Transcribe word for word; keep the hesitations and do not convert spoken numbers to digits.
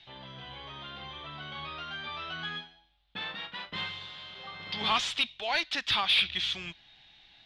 Du hast die Beutetasche gefunden.